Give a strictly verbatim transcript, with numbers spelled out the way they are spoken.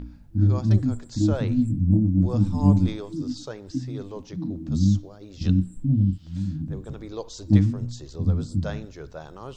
who I think I could say were hardly of the same theological persuasion. There were going to be lots of differences, or there was a danger of that, and I was